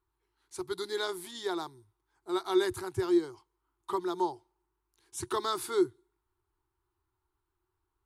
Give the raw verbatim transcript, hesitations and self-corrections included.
Ça peut donner la vie à l'âme, à l'être intérieur, comme la mort. C'est comme un feu.